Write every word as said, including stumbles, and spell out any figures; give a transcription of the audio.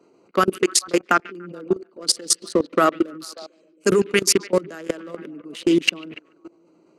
conflicts by tackling the root causes to solve problems through principled dialogue and negotiation.